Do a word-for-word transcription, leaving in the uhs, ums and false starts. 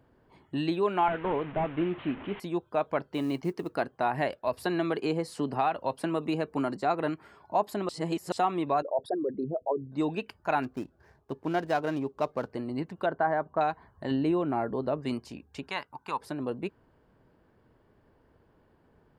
Leonardo da Vinci किस युग का प्रतिनिधित्व करता है? ऑप्शन नंबर ए है सुधार, ऑप्शन नंबर बी है पुनर्जागरण, ऑप्शन नंबर है साम्यवाद, ऑप्शन नंबर डी है औद्योगिक क्रांति। तो पुनर्जागरण युग का प्रतिनिधित्व करता है आपका लियोनार्डो दा विंची। ठीक है, ओके, ऑप्शन नंबर बी।